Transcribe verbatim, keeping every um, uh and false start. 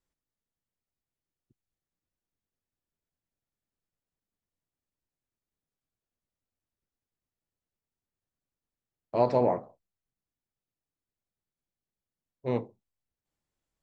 اه طبعا. مم.